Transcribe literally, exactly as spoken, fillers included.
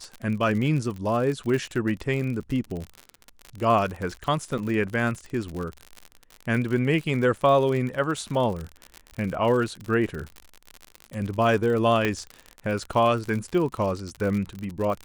and by means of lies wish to retain the people, God has constantly advanced his work, and been making their following ever smaller, and ours greater, and by their lies has caused and still causes them to be brought